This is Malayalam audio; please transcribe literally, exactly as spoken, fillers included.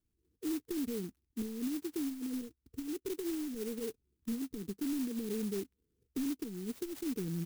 ഉൾക്കൊണ്ടേയും മാനേജ് ചെയ്യാനുള്ള ഫലപ്രദമായ വഴികൾ ഞാൻ പഠിക്കുന്നുണ്ടെന്ന് അറിയുമ്പോൾ എനിക്ക് ആശ്വാസം തോന്നും.